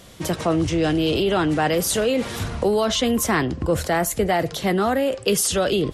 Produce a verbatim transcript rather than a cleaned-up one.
انتقامجویانه ایران بر اسرائیل، واشنگتن گفته است که در کنار اسرائیل